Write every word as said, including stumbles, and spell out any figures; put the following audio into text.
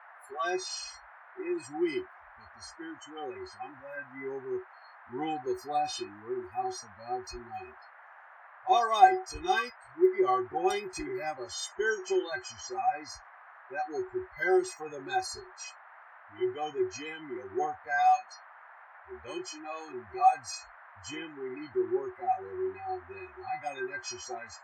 Flesh is weak, but the Spirit's willing. So I'm glad you overruled the flesh and we're in the house of God tonight. All right, tonight we are going to have a spiritual exercise that will prepare us for the message. You go to the gym, you work out, and don't you know, in God's gym we need to work out every now and then. I got an exercise